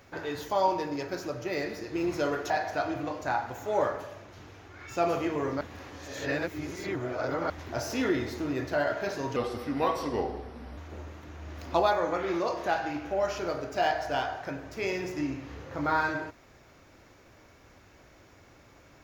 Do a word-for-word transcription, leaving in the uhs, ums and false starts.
is found in the Epistle of James. It means a text that we've looked at before. Some of you will remember a series through the entire epistle just a few months ago. However, when we looked at the portion of the text that contains the command